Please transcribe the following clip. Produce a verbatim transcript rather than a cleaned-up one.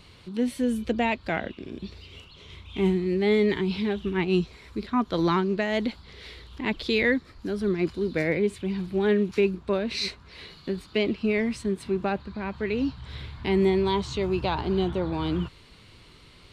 This is the back garden. And then I have my, we call it the long bed back here. Those are my blueberries. We have one big bush that's been here since we bought the property. And then last year we got another one.